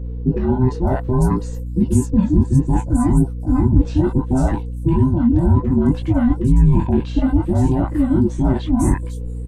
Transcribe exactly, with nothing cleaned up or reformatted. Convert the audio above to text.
E-commerce platforms. Because businesses that grow, grow with Shopify. You want to know how much drive you have at Shopify dot com slash work.